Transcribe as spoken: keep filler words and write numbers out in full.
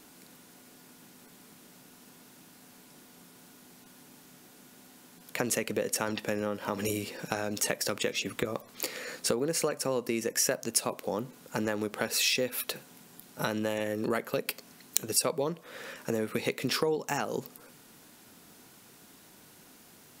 Can take a bit of time depending on how many um, text objects you've got. So we're going to select all of these except the top one, and then we press Shift and then right click at the top one, and then if we hit Control L,